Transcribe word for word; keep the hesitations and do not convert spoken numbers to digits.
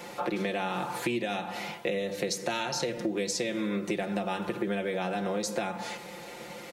primera fira eh, Festàs eh, poguéssim tirar endavant per primera vegada no, esta